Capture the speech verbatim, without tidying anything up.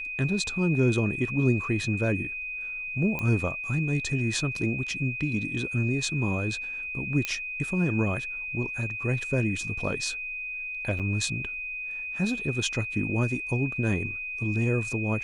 and as time goes on it will increase in value. Moreover, I may tell you something which indeed is only a surmise, but which, if I am right, will add great value to the place." Adam listened. "Has it ever struck you why the old name, the Lair of the White